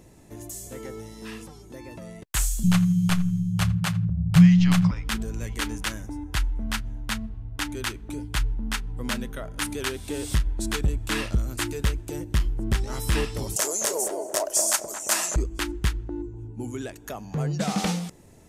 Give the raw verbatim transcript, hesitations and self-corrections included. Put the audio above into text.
Major Clay. The leg in his dance. Get it, get. Remind the crowd. Get it, get. Get it, get. Uh, get it, get. I feel don't show you. Move it like Amanda.